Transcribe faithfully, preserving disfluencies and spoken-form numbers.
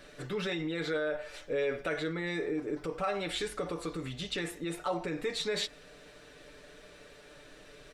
W dużej mierze, e, także my e, totalnie wszystko to, co tu widzicie, jest, jest autentyczne.